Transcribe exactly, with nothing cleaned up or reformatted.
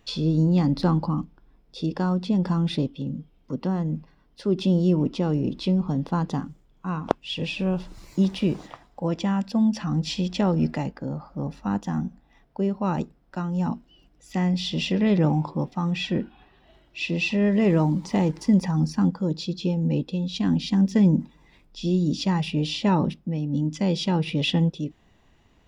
其营养状况，提高健康水平，不断促进义务教育均衡发展。二、实施依据国家中长期教育改革和发展规划纲要。三、实施内容和方式。实施内容，在正常上课期间，每天向乡镇及以下学校每名在校学生提